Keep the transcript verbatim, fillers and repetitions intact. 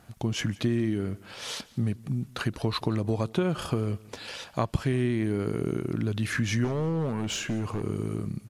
consulté euh, mes très proches collaborateurs. Euh, après euh, la diffusion euh, sur euh,